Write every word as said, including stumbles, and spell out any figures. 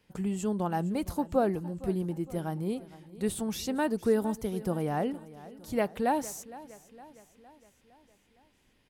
Inclusion dans la métropole Montpellier-Méditerranée de son schéma de cohérence territoriale qui la classe